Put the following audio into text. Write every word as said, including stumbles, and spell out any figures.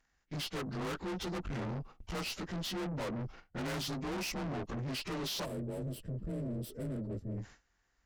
He stepped directly to the panel, touched the concealed button, and as the door swung open, he stood aside while his companions entered with me.